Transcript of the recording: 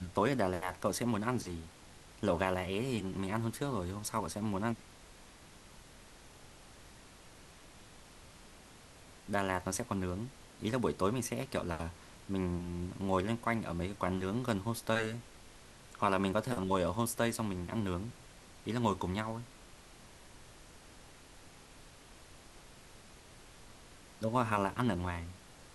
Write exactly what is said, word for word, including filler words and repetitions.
Tối ở Đà Lạt cậu sẽ muốn ăn gì? Lẩu gà lá é thì mình ăn hôm trước rồi, hôm sau cậu sẽ muốn ăn. Đà Lạt nó sẽ còn nướng. Ý là buổi tối mình sẽ kiểu là mình ngồi loanh quanh ở mấy cái quán nướng gần homestay ấy. Hoặc là mình có thể ngồi ở homestay xong mình ăn nướng. Ý là ngồi cùng nhau ấy. Đúng rồi, hoặc là ăn ở ngoài.